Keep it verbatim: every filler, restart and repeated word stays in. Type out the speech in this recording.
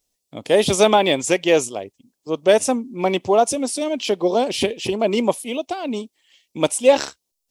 אוקיי? שזה מעניין, זה גזלייטינג. זאת בעצם מניפולציה מסוימת שגורם, ש, שאם אני מפעיל אותה, אני מצליח